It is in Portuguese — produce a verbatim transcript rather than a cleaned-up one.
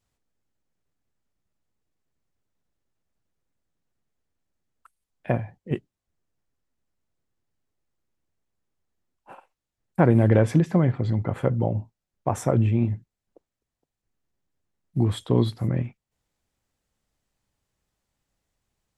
É, e- cara, e na Grécia eles também faziam um café bom, passadinho, gostoso também.